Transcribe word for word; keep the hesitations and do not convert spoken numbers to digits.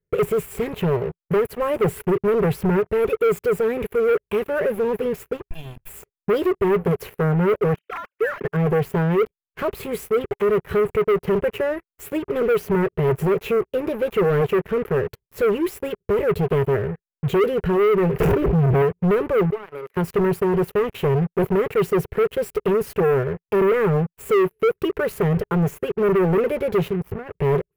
is essential. That's why the Sleep Number Smart Bed is designed for your ever-evolving sleep needs. Need a bed that's firmer or softer on either side? Helps you sleep at a comfortable temperature? Sleep Number Smart Beds let you individualize your comfort, so you sleep better together. J D Power ranked Sleep Number number one in customer satisfaction with mattresses purchased in-store. And now, save fifty percent on the Sleep Number Limited Edition Smart Bed